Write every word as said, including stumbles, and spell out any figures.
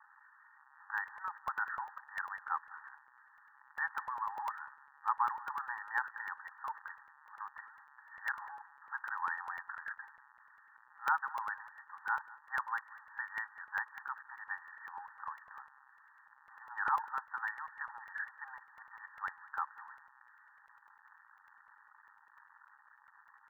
Гаинов подошел к первой капсуле. Это было ложе, оборудованное мягкой облицовкой, внутри, сверху, закрываемое крышкой. Надо было лезть туда и оплатить за ряде датчиков передающего устройства. Генерал остановился в нерешительности перед своей капсулой.